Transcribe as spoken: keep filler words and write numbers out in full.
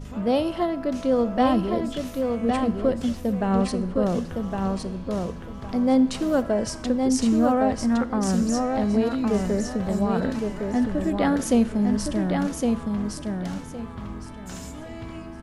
They had a good deal of baggage, good deal of which baggage, we put into the bows of the boat, the bows of the boat. And then two of us took the Senora in our arms and waded with her through the water, and put her down safely in the stern.